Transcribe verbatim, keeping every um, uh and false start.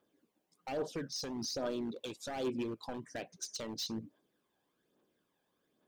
Alfredson signed a five-year contract extension.